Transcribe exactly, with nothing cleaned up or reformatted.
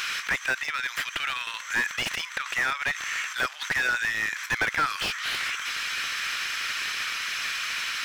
expectativa de un futuro eh, distinto que abre la búsqueda de, de mercados.